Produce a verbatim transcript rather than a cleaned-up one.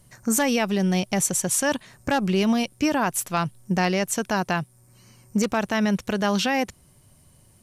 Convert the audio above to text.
Заявленные СССР проблемы пиратства. Далее цитата. Департамент продолжает